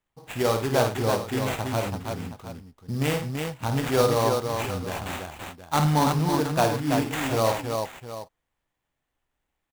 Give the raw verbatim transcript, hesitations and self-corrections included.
پیاده در جاده سفر می‌کنیم. مه همه جا را روشن دهد، اما نور قوی چراغ